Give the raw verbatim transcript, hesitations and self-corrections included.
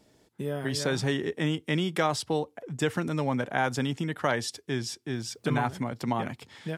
Yeah, where he yeah. says, hey, any any gospel different than the one that adds anything to Christ is is demonic. anathema, demonic. Yeah. Yeah.